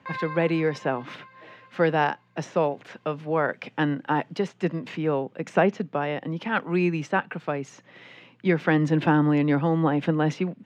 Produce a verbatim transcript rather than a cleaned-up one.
have to ready yourself for that assault of work. And I just didn't feel excited by it. And you can't really sacrifice your friends and family and your home life unless you